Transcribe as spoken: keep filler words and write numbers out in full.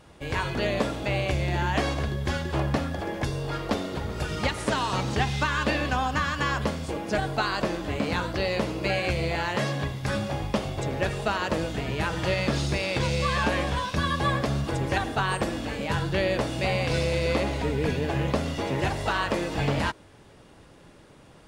Jag sa, träffar du någon annan så träffar du mig aldrig mer. Träffar du mig aldrig mer. Träffar du mig aldrig mer. Träffar du mig aldrig mer.